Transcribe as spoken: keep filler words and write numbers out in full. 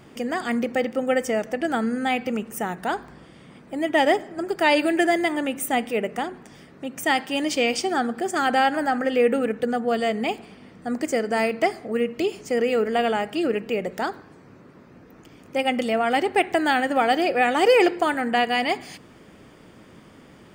ക്കുന്ന അണ്ടിപ്പരിപ്പും കൂടെ ചേർത്തിട്ട് നന്നായിട്ട് മിക്സ് ആക്കാം. എന്നിട്ട് അത് നമുക്ക് കൈകൊണ്ട് തന്നെ അങ്ങ് മിക്സ് ആക്കി എടുക്കാം. മിക്സ് ആക്കിയതിന് ശേഷം നമുക്ക് സാധാരണ നമ്മൾ ലഡു ഉരുട്ടുന്ന പോലെ തന്നെ നമുക്ക് ചെറുതായിട്ട് ഉരുട്ടി ചെറിയ ഉരുളകളാക്കി ഉരുട്ടിയെടുക്കാം. ഇതേ കണ്ടില്ലേ, വളരെ പെട്ടെന്നാണ് ഇത്, വളരെ വളരെ എളുപ്പമാണ് ഉണ്ടാക്കാൻ.